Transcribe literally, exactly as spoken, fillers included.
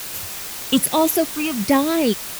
It's also free of dye.